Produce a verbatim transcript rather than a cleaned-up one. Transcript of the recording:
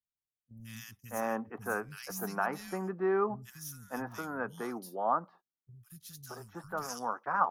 And it's a it's a nice thing to do, and it's something that they want, but it just doesn't work out.